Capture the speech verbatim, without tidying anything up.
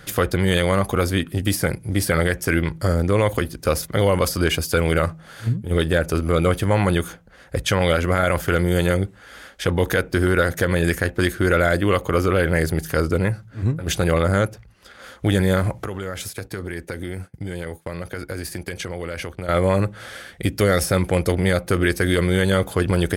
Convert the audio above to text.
egyfajta műanyag van, akkor az viszony, viszonylag egyszerű dolog, hogy te azt megolvasztod, és aztán újra nyugodt gyártasz belőle. De hogyha van mondjuk egy csomagolásban háromféle műanyag, és abból kettő hőre keményedik, egy pedig hőre lágyul, akkor azzal elég nehéz mit kezdeni. Uh-huh. Nem is nagyon lehet. Ugyanilyen problémás az, hogy több rétegű műanyagok vannak, ez, ez is szintén csomagolásoknál van. Itt olyan szempontok miatt több rétegű a műanyag, hogy mondjuk